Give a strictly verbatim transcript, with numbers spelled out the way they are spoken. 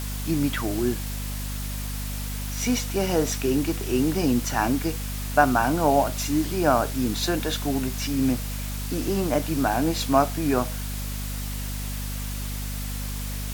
i mit hoved. Sidst jeg havde skænket engle en tanke, var mange år tidligere i en søndagsskoletime i en af de mange småbyer